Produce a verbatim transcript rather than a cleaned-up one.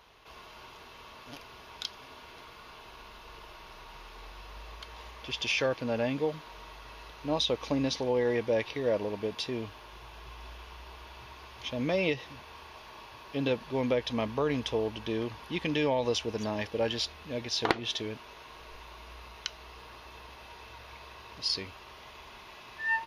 just to sharpen that angle, and also clean this little area back here out a little bit too. Which I may end up going back to my burning tool to do. You can do all this with a knife, but I just I get so used to it. Let's see.